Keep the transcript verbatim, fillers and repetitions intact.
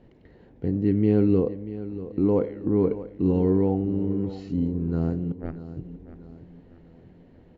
Bendemeer Lloyd Road Lorong Sarina